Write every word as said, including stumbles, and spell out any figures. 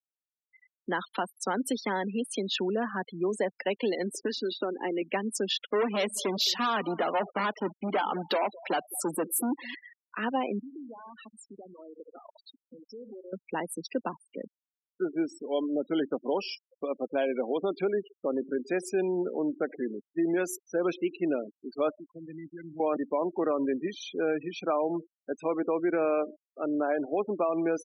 Nach fast zwanzig Jahren Häschenschule hat Josef Greckel inzwischen schon eine ganze Strohhäschen-Schar, die darauf wartet, wieder am Dorfplatz zu sitzen. Aber in diesem Jahr hat es wieder neu gebraucht. Und so wurde fleißig gebastelt. Das ist um, natürlich der Frosch, verkleideter Hose natürlich, dann die Prinzessin und der König. Die müssen selber stehen können. Das heißt, ich konnte nicht irgendwo an die Bank oder an den Tisch, äh, Tischraum. Jetzt habe ich da wieder einen neuen Hosen bauen müssen.